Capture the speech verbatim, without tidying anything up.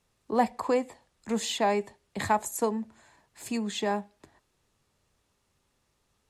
Lecwydd, Rwsiaidd, uchafswm, ffiwsia.